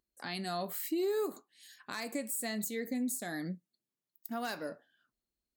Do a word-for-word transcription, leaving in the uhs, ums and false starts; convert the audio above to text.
I know, phew, I could sense your concern. However,